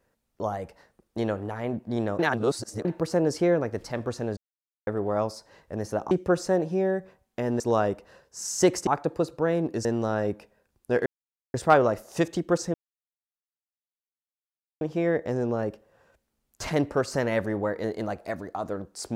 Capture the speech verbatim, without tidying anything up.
like, you know, nine, you know, ninety percent is here, and like the ten percent is everywhere else, and this is the eighty percent here, and this like sixty octopus brain is in like, there's probably like fifty percent here, and then like ten percent everywhere in, in like every other small